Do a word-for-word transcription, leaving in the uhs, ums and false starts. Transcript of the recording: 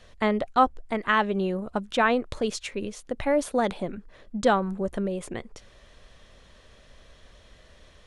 and up an avenue of giant place trees the Paris led him, dumb with amazement.